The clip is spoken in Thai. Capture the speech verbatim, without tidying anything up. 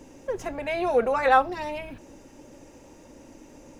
ฉันไม่ได้อยู่ด้วยแล้วไง